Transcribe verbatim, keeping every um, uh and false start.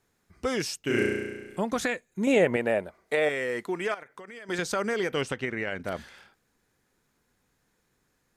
Pystyy. Onko se Nieminen? Ei, kun Jarkko Niemisessä on neljätoista kirjainta.